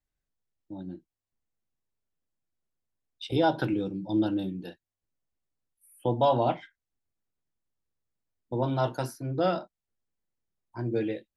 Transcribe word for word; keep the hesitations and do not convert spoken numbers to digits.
Aynen. Şeyi hatırlıyorum onların evinde. Soba var. Sobanın arkasında hani böyle